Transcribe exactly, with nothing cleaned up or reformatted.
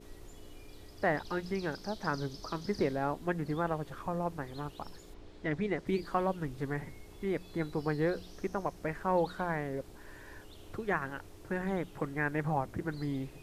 แต่เอาจริงๆอ่ะถ้าถามถึงความพิเศษแล้วมันอยู่ที่ว่าเราจะเข้ารอบไหนมากกว่าอย่างพี่เนี่ยพี่เข้ารอบหนึ่งใช่ไหมพี่แบบเตรียมตัวมาเยอะพี่ต้องแบบไปเข้าค่ายแบบทุกอย่างอ่ะเพื่อให้ผลงานในพอร์ตพี่มันมี